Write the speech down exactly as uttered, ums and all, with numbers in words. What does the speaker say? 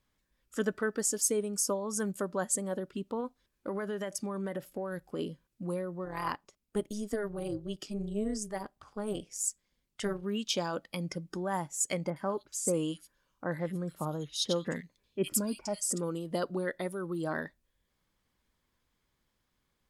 for the purpose of saving souls and for blessing other people, or whether that's more metaphorically where we're at. But either way, we can use that place to reach out and to bless and to help save our Heavenly Father's children. It's my testimony that wherever we are,